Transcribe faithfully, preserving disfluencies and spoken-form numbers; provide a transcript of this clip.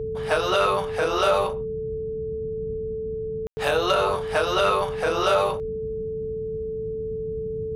Hello, hello. Hello, hello, hello.